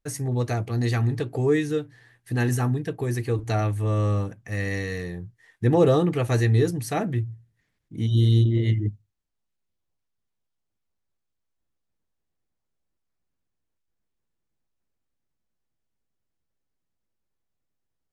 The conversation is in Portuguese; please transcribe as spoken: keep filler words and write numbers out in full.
assim, vou botar, planejar muita coisa, finalizar muita coisa que eu tava é, demorando pra fazer mesmo, sabe? E